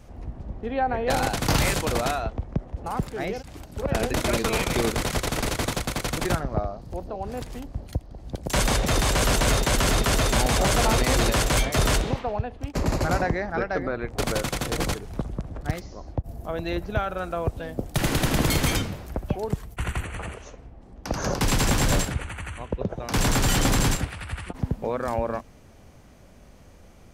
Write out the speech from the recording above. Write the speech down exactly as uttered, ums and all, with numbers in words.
சரியா நான் நேர் போடுவா நாக் நைஸ் குதிரானுங்களா ஒருத்த one H P ஒருத்த one H P நல்ல டாக் நல்ல டாக் லெஃப்ட் பேர் நைஸ் அவன் இந்த எட்ஜ்ல ஆடுறான்டா ஒருத்தன் போடு ஆப்போஸ்தான் ஓடுறான் ஓடுறான்